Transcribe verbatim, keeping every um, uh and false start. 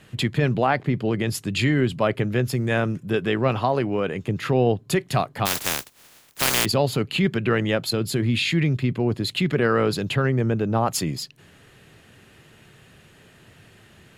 to pin black people against the Jews by convincing them that they run Hollywood and control TikTok content. He's also Cupid during the episode, so he's shooting people with his Cupid arrows and turning them into Nazis.